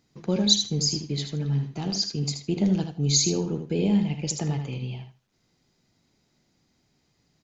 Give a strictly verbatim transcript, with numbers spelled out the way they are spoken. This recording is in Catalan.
incorpora els principis fonamentals que inspiren la Comissió Europea en aquesta matèria.